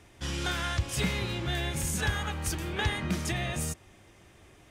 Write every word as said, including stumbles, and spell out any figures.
My team is set up to